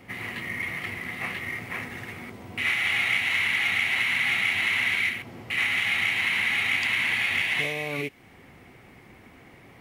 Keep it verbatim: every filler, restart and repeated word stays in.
And we